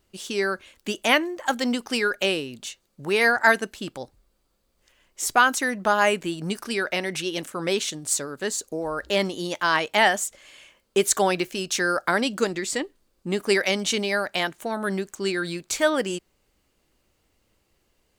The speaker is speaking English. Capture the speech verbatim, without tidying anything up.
Here, the end of the nuclear age. Where are the people? Sponsored by the Nuclear Energy Information Service, or N E I S, it's going to feature Arnie Gundersen, nuclear engineer and former nuclear utility